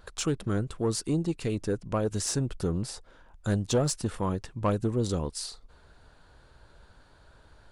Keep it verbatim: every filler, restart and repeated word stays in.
Treatment was indicated by the symptoms and justified by the results.